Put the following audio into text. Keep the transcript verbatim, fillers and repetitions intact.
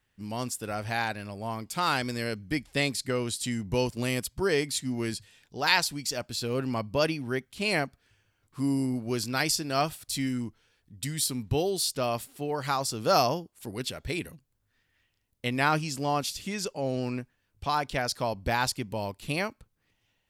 months that I've had in a long time. And there a big thanks goes to both Lance Briggs, who was last week's episode, and my buddy Rick Camp, who was nice enough to do some bull stuff for House of L, for which I paid him. And now he's launched his own podcast called Basketball Camp.